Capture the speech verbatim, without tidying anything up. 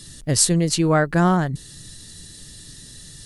as soon as you are gone.